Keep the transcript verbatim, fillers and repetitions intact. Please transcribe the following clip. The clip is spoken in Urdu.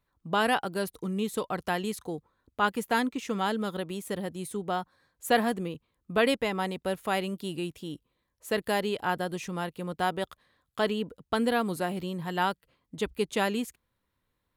بارہ اگست انیس سو اڈتالیس کو پاکستان کے شمال مغربی سرحدی صوبہ سرحد میں بڑے پیمانے پر فائرنگ کی گئی تھی سرکاری اعداد و شمار کے مطابق قریب پندرہ مظاہرین ہلاک جبکہ چالیس